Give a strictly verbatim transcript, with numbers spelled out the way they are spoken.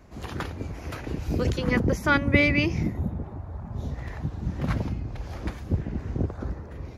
Looking at the sun, baby.